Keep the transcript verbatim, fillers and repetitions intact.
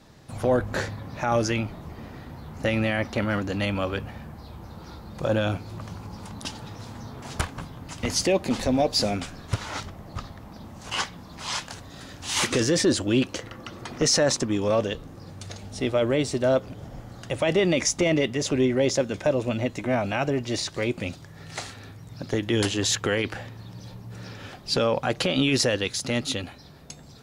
fork housing thing there. I can't remember the name of it, but uh, it still can come up some because this is weak. This has to be welded. See, if I raise it up, if I didn't extend it, this would be raised up, the pedals wouldn't hit the ground. Now they're just scraping. What they do is just scrape. So I can't use that extension.